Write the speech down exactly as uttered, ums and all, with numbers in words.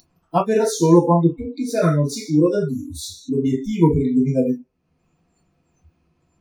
avverrà solo quando tutti saranno al sicuro dal virus. L'obiettivo per il duemilaventi